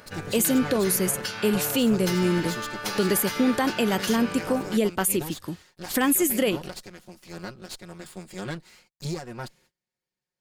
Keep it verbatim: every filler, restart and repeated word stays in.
Es entonces el fin del mundo, donde se juntan el Atlántico y el Pacífico. Francis Drake. Las que me funcionan, las que no me funcionan, y además